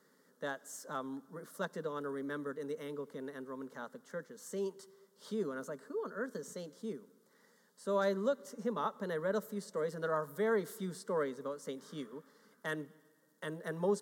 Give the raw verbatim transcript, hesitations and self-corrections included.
that's um, reflected on or remembered in the Anglican and Roman Catholic churches, Saint Hugh. And I was like, who on earth is Saint Hugh? So I looked him up and I read a few stories, and there are very few stories about Saint Hugh, and and and most